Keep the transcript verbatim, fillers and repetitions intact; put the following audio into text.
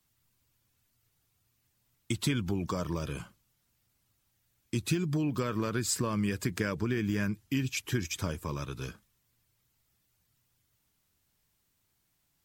İtil Bulqarları İtil Bulqarları İslamiyyəti qəbul eləyən ilk türk tayfalarıdır.